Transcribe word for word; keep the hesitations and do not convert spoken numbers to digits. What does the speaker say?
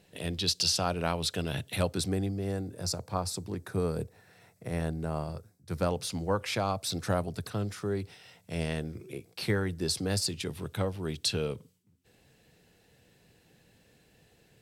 and just decided I was going to help as many men as I possibly could, and uh, developed some workshops and traveled the country and carried this message of recovery to